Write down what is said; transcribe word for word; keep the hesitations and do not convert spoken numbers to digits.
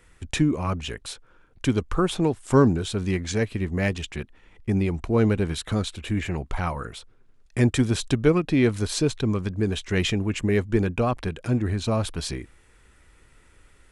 two objects: to the personal firmness of the executive magistrate in the employment of his constitutional powers, and to the stability of the system of administration which may have been adopted under his auspices.